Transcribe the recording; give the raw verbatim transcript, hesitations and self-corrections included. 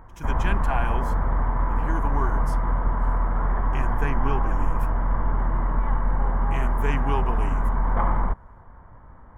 to the Gentiles and hear the words, and they will believe. And they will believe.